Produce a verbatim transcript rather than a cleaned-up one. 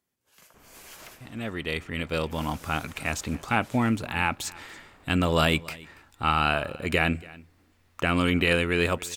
And every day, free and available on all podcasting platforms, apps, and the like. Uh, again, downloading daily really helps